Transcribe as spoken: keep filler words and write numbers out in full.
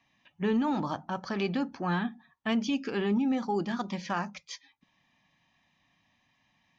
Le nombre après les deux points indique le numéro d'artefact